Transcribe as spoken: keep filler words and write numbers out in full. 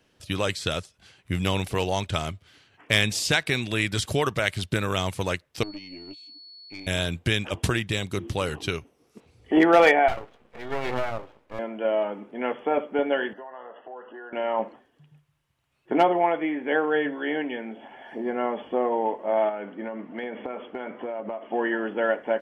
You like Seth. You've known him for a long time. And secondly, this quarterback has been around for like thirty years and been a pretty damn good player, too. He really has. He really has. And, uh, you know, Seth's been there. He's going on his fourth year now. It's another one of these air raid reunions, you know. So, uh, you know, me and Seth spent uh, about four years there at Texas.